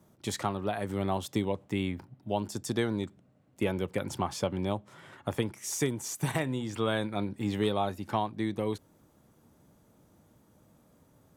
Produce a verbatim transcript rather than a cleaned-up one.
just kind of let everyone else do what they wanted to do, and they, they ended up getting smashed seven nil. I think since then he's learned and he's realised he can't do those.